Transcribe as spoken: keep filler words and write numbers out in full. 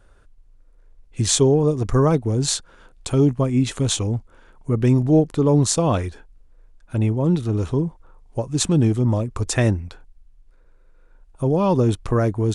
He saw that the piraguas, towed by each vessel, were being warped alongside, and he wondered a little what this manoeuvre might portend. A while those piraguas